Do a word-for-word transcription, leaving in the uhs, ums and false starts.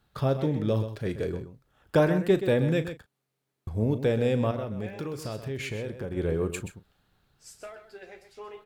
ખાતું બ્લોક થઈ ગયું કારણ કે તેમને હું તેને મારા મિત્રો સાથે શેર કરી રહ્યો છું.